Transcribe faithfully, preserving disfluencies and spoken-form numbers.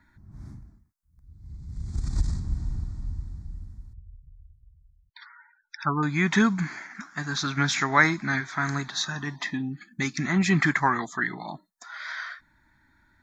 Hello YouTube, this is Mister White, and I finally decided to make an engine tutorial for you all.